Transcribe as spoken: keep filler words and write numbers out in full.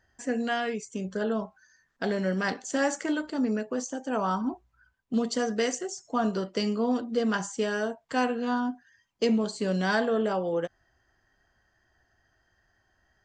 hacer nada distinto a lo, a lo normal. ¿Sabes qué es lo que a mí me cuesta trabajo? Muchas veces cuando tengo demasiada carga emocional o laboral,